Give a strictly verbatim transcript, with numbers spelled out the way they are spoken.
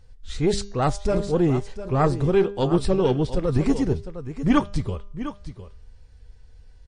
শেষ ক্লাসটার পরে ক্লাস ঘরের অগোছালো অবস্থাটা দেখেছিলেন? বিরক্তিকর বিরক্তিকর